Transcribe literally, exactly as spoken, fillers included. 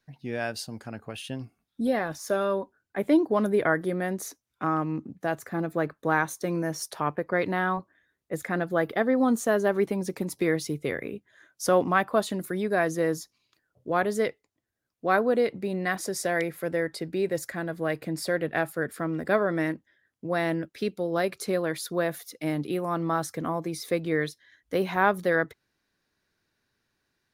You have some kind of question? Yeah, so I think one of the arguments um, that's kind of like blasting this topic right now is kind of like everyone says everything's a conspiracy theory. So my question for you guys is, why does it, why would it be necessary for there to be this kind of like concerted effort from the government when people like Taylor Swift and Elon Musk and all these figures, they have their